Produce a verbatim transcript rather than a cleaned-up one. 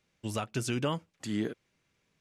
So sagte Söder. Die